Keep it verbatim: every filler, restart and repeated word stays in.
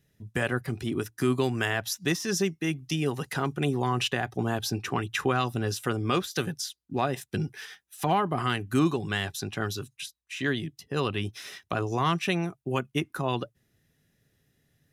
better compete with Google Maps. This is a big deal. The company launched Apple Maps in twenty twelve and has, for the most of its life, been far behind Google Maps in terms of just sheer utility by launching what it called